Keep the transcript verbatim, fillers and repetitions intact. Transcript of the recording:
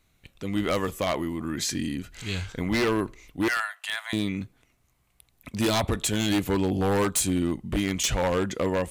than we've ever thought we would receive. Yeah. And we are we are giving the opportunity for the Lord to be in charge of our